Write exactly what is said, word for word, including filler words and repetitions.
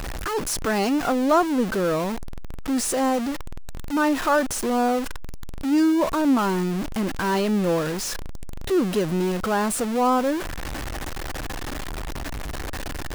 out sprang a lovely girl, who said, "My heart's love, you are mine and I am yours. Do give me a glass of water."